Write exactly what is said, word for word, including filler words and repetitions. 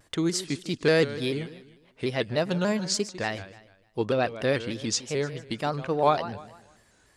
To his fifty-third year, he had never known sick day, although at thirty his hair had begun to whiten.